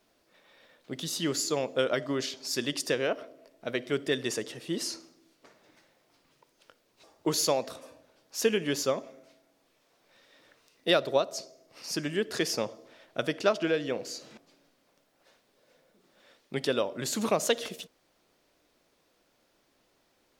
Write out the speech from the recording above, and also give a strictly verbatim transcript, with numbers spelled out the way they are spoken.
Donc ici, au centre, euh, à gauche, c'est l'extérieur, avec l'autel des sacrifices. Au centre, c'est le lieu saint. Et à droite, c'est le lieu très saint, avec l'arche de l'Alliance. Donc alors, le souverain sacrificateur